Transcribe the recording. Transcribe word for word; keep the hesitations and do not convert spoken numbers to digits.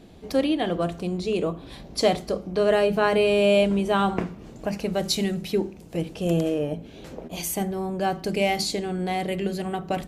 Torino lo porti in giro. Certo, dovrai fare, mi sa, qualche vaccino in più, perché essendo un gatto che esce, non è recluso in un appartamento,